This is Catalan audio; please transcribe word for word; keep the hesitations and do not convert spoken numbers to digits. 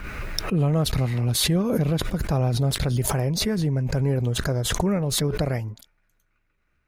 La nostra relació és respectar les nostres diferències i mantenir-nos cadascun en el seu terreny.